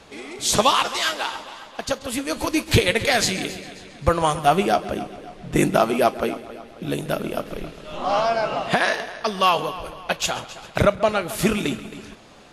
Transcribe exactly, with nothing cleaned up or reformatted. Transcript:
सवार देंगा। अच्छा तुसीं वेखो दी खेड कैसी है, बनवांदा भी आपा ही, देंदा भी आपा ही, लैंदा भी आपा ही है। अल्लाहु अकबर। अच्छा रब्बना ग़फ़िर ली,